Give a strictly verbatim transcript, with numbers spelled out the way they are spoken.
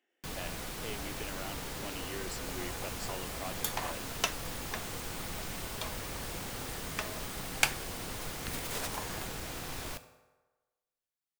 and hey, we've been around for twenty years and we've got a solid project ahead.